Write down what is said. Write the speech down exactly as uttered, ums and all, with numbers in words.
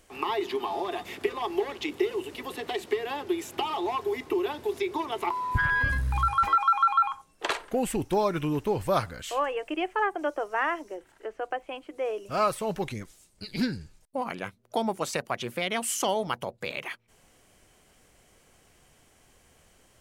Mais de uma hora? Pelo amor de Deus, o que você tá esperando? Instala logo o Ituran com seguro essa... Consultório do doutor Vargas. Oi, eu queria falar com o doutor Vargas. Eu sou paciente dele. Ah, só um pouquinho. Olha, como você pode ver, eu sou uma topeira.